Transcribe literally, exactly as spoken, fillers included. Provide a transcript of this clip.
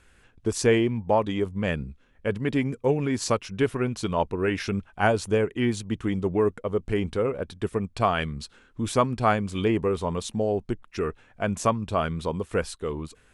The same body of men, admitting only such difference in operation as there is between the work of a painter at different times, who sometimes labors on a small picture and sometimes on the frescoes,